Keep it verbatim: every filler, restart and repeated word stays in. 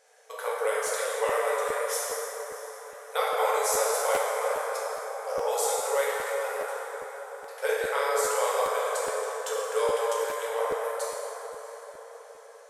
a comprehensive environment is not only satisfy the mind, but also create the mind, depending on our strong ability to adapt to the environment.